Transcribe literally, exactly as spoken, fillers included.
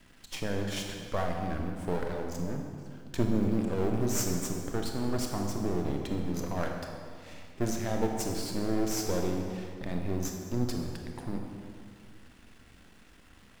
cherished by him for Elsner, to whom he owed his sense of personal responsibility to his art, his habits of serious study, and his intimate